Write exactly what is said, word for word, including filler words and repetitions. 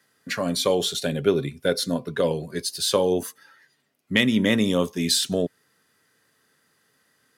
try and solve sustainability. That's not the goal. It's to solve many, many of these small